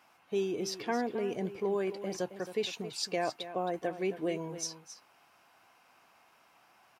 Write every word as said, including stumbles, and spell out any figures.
He is currently employed as a professional scout by the Red Wings.